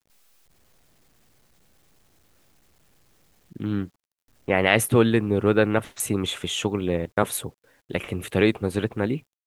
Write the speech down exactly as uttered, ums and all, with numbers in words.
امم يعني عايز تقول لي ان الرضا النفسي مش في الشغل نفسه، لكن في طريقة نظرتنا ليه؟